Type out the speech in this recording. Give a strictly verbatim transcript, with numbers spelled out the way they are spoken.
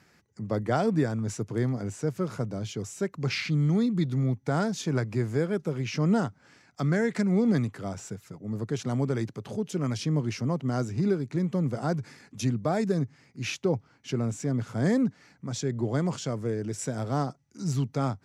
בגרדיאן מספרים על ספר חדש שעוסק בשינוי בדמותה של הגברת הראשונה. American Woman נקרא הספר. הוא מבקש לעמוד על ההתפתחות של הנשים הראשונות מאז הילרי קלינטון ועד ג'יל ביידן, אשתו של הנשיא המכהן, מה שגורם עכשיו לסערה זוטה